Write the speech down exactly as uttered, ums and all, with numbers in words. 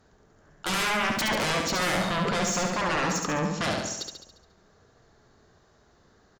I have to enter Hongkou Secondary School first.